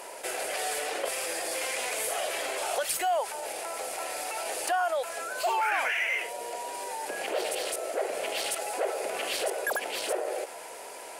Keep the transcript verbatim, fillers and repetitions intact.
Let's go! Donald!